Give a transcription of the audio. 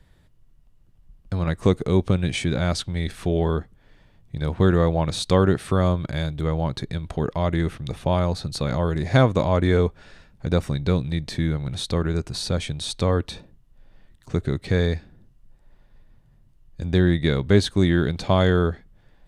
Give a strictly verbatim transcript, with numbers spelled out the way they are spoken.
And when I click open, it should ask me for, you know, where do I want to start it from, and do I want to import audio from the file? Since I already have the audio, I definitely don't need to. I'm going to start it at the session start. Click OK. And there you go. Basically, your entire